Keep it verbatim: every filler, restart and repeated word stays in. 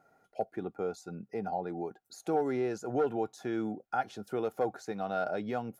popular person in Hollywood. Story is a World War Two action thriller focusing on a, a young